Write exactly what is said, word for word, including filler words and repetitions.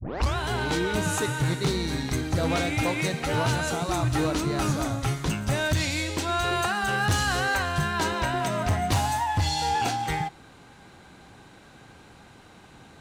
Fisik ini Jawaran Koket buang salam luar biasa.